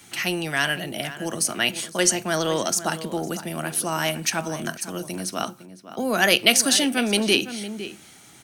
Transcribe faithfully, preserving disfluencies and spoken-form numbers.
hanging around at an airport or something. Always take my little uh, spiky ball with me when I fly and travel and that sort of thing as well. Alrighty, next question from Mindy.